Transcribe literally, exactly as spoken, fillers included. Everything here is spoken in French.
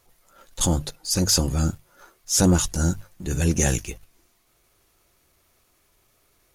trente, cinq cent vingt Saint-Martin-de-Valgalgues